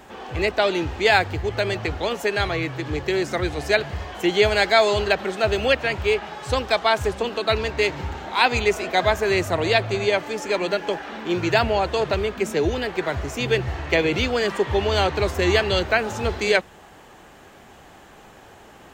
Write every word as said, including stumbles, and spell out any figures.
En esta Olimpiada que justamente con Senama y el Ministerio de Desarrollo Social se llevan a cabo, donde las personas demuestran que son capaces, son totalmente hábiles y capaces de desarrollar actividad física. Por lo tanto, invitamos a todos también que se unan, que participen, que averigüen en sus comunas, otros sedianos donde están haciendo actividad.